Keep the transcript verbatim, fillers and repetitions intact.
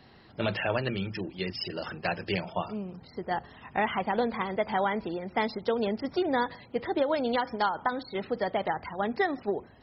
那么台湾的民主也起了很大的变化。嗯，是的。而海峡论坛在台湾解严三十周年之际呢，也特别为您邀请到当时负责代表台湾政府